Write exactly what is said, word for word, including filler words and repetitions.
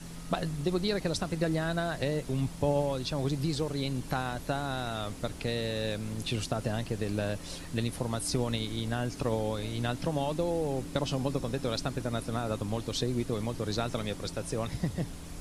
Ma devo dire che la stampa italiana è un po', diciamo così, disorientata, perché mh, ci sono state anche del, delle informazioni in altro, in altro modo, però sono molto contento che la stampa internazionale ha dato molto seguito e molto risalto alla mia prestazione.